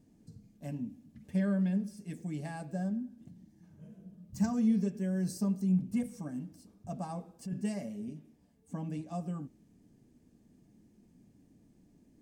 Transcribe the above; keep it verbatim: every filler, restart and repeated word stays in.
and pyramids, if we had them, tell you that there is something different about today from the other